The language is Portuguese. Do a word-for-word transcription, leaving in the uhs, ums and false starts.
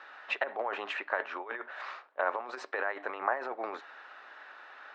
É bom a gente ficar de olho. Uh, vamos esperar aí também mais alguns